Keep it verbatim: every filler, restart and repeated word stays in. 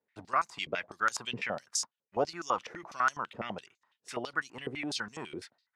Brought to you by Progressive Insurance. Whether you love true crime or comedy, celebrity interviews or news,